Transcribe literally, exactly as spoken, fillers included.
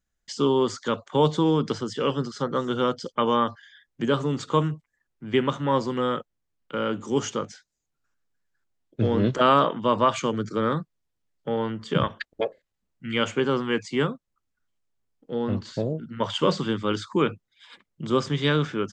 So, es gab Porto, das hat sich auch interessant angehört, aber wir dachten uns, komm, wir machen mal so eine äh, Großstadt. Und Mhm. da war Warschau mit drin. Und ja, ein Jahr später sind wir jetzt hier und Okay. macht Spaß auf jeden Fall, ist cool. Und so hast du mich hergeführt.